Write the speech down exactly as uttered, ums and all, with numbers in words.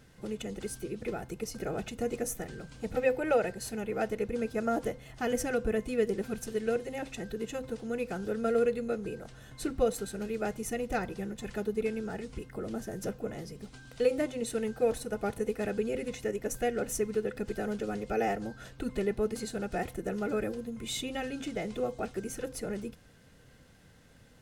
con i centri estivi privati che si trova a Città di Castello. È proprio a quell'ora che sono arrivate le prime chiamate alle sale operative delle forze dell'ordine al centodiciotto comunicando il malore di un bambino. Sul posto sono arrivati i sanitari che hanno cercato di rianimare il piccolo ma senza alcun esito. Le indagini sono in corso da parte dei carabinieri di Città di Castello al seguito del capitano Giovanni Palermo. Tutte le ipotesi sono aperte, dal malore avuto in piscina all'incidente o a qualche distrazione di